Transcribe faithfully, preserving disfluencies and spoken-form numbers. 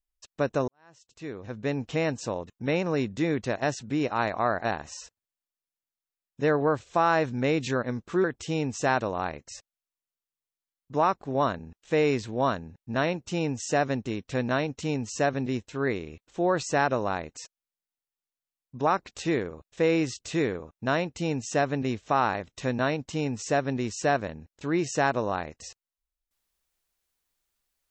but the last two have been cancelled, mainly due to SBIRS. There were five major Imperial satellites. Block one, Phase one, nineteen seventy to nineteen seventy-three, four satellites. Block two, Phase two, nineteen seventy-five to nineteen seventy-seven, three satellites.